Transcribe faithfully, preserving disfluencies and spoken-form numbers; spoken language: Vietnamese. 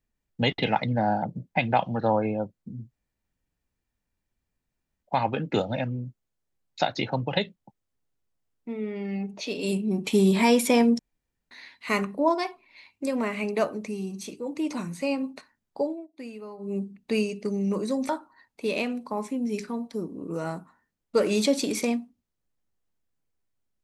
mấy thể loại như là hành động rồi ờ, khoa học viễn tưởng ấy, em sợ chị không có thích. Ừm, chị thì hay xem Hàn Quốc ấy, nhưng mà hành động thì chị cũng thi thoảng xem, cũng tùy vào tùy từng nội dung đó. Thì em có phim gì không, thử ờ, gợi ý cho chị xem.